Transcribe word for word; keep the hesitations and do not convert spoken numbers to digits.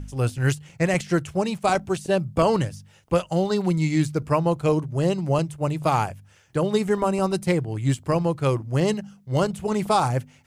listeners an extra twenty-five percent bonus, but only when you use the promo code W I N one twenty-five. Don't leave your money on the table. Use promo code W I N one twenty-five